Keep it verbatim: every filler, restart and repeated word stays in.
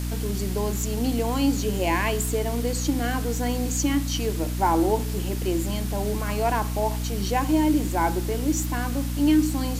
e doze milhões de reais serão destinados à iniciativa, valor que representa o maior aporte já realizado pelo Estado em ações